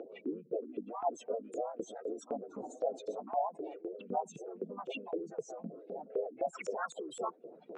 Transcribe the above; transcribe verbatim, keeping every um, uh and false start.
intermediários realizados às condições estéticas são ótimas, e nós estamos numa finalização dessa solução